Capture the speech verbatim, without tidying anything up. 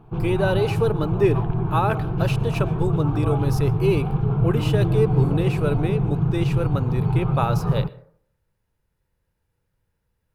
केदारेश्वर मंदिर आठ अष्टशंभु मंदिरों में से एक ओडिशा के भुवनेश्वर में मुक्तेश्वर मंदिर के पास है।